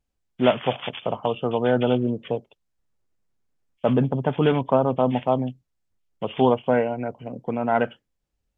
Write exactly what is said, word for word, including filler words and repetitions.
لا تحفه بصراحه، وش الربيع ده لازم يتاكل. طب انت بتاكل ايه من القاهره؟ طب مطاعم إيه؟ مشهوره شويه يعني، عشان كنا انا عارف.